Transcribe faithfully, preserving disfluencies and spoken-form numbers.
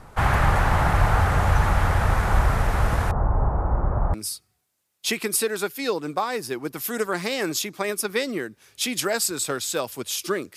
She considers a field and buys it. With the fruit of her hands, she plants a vineyard. She dresses herself with strength.